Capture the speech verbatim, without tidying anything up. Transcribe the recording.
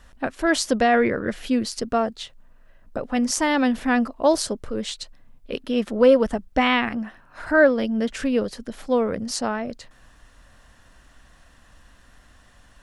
At first the barrier refused to budge, but when Sam and Frank also pushed, it gave way with a bang, hurling the trio to the floor inside.